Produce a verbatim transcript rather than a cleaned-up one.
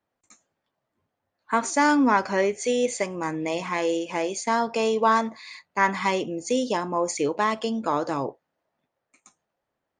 學生話佢知盛文里係喺筲箕灣，但係唔知有冇小巴經嗰度